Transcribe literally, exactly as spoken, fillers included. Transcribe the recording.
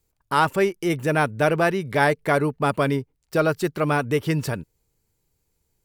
आफै एकजना दरबारी गायकका रूपमा पनि चलचित्रमा देखिन्छन्।